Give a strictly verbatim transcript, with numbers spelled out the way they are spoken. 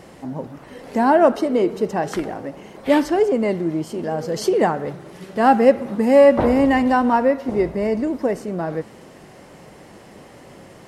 မဟုတ်ဘူးဒါကတော့ဖြစ်နေဖြစ်တာရှိတာပဲပြန်ဆွဲခြင်းတဲ့လူတွေရှိလားဆိုရှိတာပဲဒါဘယ်ဘယ်ဘယ်နိုင်ငံမှာပဲဖြစ်ဖြစ်ဘယ်လူအဖွဲ့အစည်းမှာပဲ